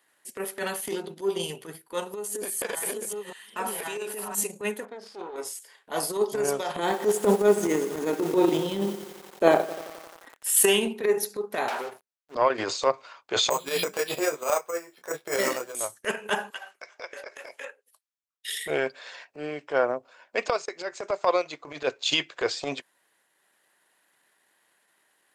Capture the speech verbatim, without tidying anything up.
para ficar na fila do bolinho, porque quando você sai, a fila tem umas cinquenta pessoas. As outras é. barracas estão vazias, mas a do bolinho está sempre disputada. Olha só, o pessoal deixa até de rezar para ir ficar esperando ali na... é, e, caramba. Então, já que você está falando de comida típica, assim, de